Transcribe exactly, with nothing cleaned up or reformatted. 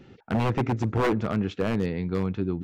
I mean, I think it's important to understand it and go into the